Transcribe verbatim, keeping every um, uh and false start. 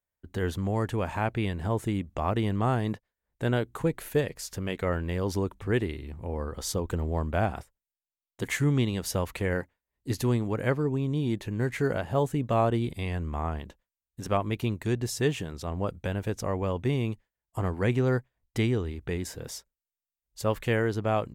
But there's more to a happy and healthy body and mind than a quick fix to make our nails look pretty or a soak in a warm bath. The true meaning of self-care is doing whatever we need to nurture a healthy body and mind. It's about making good decisions on what benefits our well-being on a regular, daily basis. Self-care is about